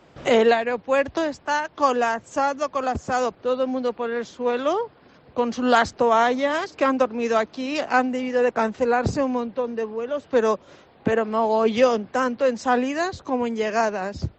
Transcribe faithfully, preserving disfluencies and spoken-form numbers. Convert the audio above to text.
El aeropuerto está colapsado, colapsado. Todo el mundo por el suelo, con las toallas que han dormido aquí. Han debido de cancelarse un montón de vuelos, pero, pero mogollón, tanto en salidas como en llegadas.